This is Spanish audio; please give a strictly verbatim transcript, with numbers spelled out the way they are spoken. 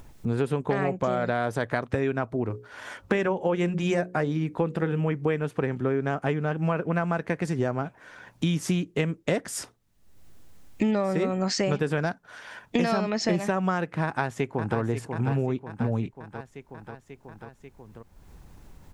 Esos son como ah, para sacarte de un apuro. Pero hoy en día hay controles muy buenos. Por ejemplo, hay una, hay una, una marca que se llama E C M X. No, ¿sí? no, no sé. ¿No te suena? No, esa, no me suena. Esa marca hace controles hace, muy, hace, muy... Hace, hace, hace, hace, hace,